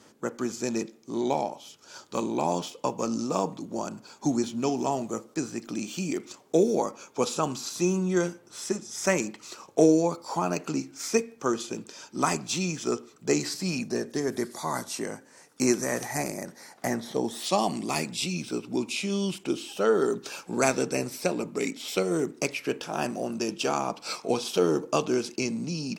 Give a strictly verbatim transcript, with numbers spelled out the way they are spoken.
represented loss, the loss of a loved one who is no longer physically here, or for some senior saint or chronically sick person like Jesus, they see that their departure is at hand. And so some, like Jesus, will choose to serve rather than celebrate, serve extra time on their jobs, or serve others in need